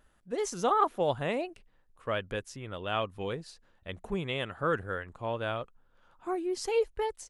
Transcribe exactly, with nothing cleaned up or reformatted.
"This is awful, Hank!" cried Betsy in a loud voice, and Queen Anne heard her and called out, "Are you safe, Betsy?"